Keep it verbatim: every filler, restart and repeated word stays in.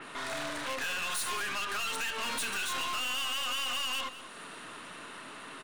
Ten swój ma każdy obcy też ona.